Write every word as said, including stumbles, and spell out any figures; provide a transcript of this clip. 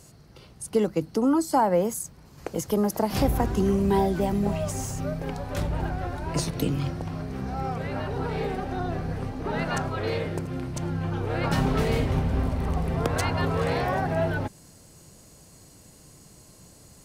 Es que lo que tú no sabes es que nuestra jefa tiene un mal de amores. Eso tiene.